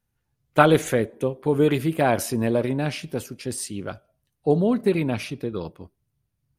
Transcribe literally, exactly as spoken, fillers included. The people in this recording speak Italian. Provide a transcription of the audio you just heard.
Tale effetto può verificarsi nella rinascita successiva, o molte rinascite dopo.